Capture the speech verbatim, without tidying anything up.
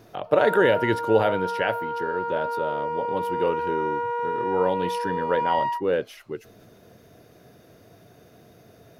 Uh, but I agree. I think it's cool having this chat feature that uh, once we go to, we're only streaming right now on Twitch, which